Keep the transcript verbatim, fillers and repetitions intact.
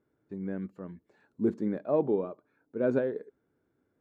them from lifting the elbow up. But as I